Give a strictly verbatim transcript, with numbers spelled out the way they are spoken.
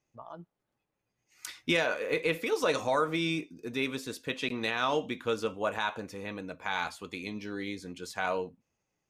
not. Yeah, it feels like Harvey Davis is pitching now because of what happened to him in the past with the injuries and just how